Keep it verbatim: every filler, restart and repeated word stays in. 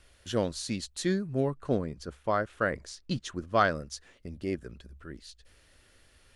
Jean seized two more coins of five francs, each with violence, and gave them to the priest.